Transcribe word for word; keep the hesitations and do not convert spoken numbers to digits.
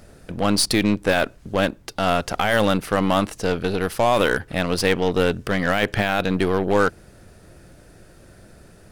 One student that went uh, to Ireland for a month to visit her father and was able to bring her iPad and do her work.